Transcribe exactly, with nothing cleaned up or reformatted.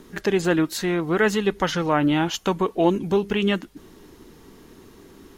Проекта резолюции выразили пожелание, чтобы он был принят